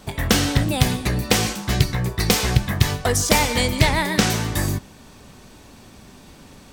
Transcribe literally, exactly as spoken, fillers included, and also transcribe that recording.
おしゃれな